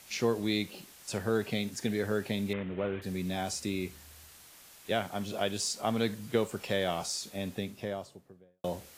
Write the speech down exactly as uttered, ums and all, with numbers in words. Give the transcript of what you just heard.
short week. It's a hurricane. It's going to be a hurricane game. The weather's going to be nasty. Yeah, I'm just, I just, I'm going to go for chaos and think chaos will prevail.